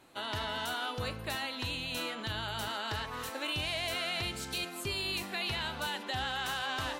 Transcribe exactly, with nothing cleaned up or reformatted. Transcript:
Ой, калина, в речке тихая вода,